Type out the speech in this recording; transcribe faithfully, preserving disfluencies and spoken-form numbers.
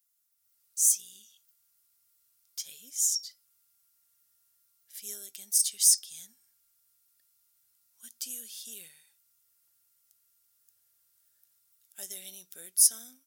See, taste, feel against your skin. What do you hear? Are there any bird songs?